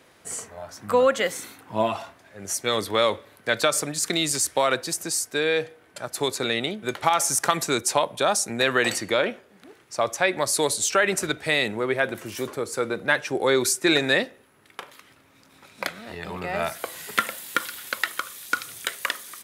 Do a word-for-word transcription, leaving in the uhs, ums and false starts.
Nice. Gorgeous. Oh, and the smell as well. Now, Just, I'm just going to use the spider just to stir our tortellini. The pasta's come to the top, Just, and they're ready to go. Mm-hmm. So I'll take my sauce straight into the pan where we had the prosciutto, so the natural oil's still in there. Right, yeah, all of that.